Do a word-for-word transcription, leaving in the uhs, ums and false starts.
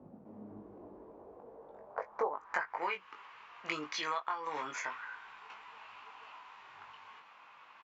Кто такой Винтило Алонсо?